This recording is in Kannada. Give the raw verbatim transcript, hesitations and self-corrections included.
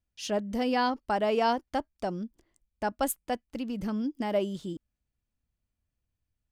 ಶ್ರದ್ಧಯಾ ಪರಯಾ ತಪ್ತಂ ತಪಸ್ತತ್ತ್ರಿವಿಧಂ ನರೈಃ।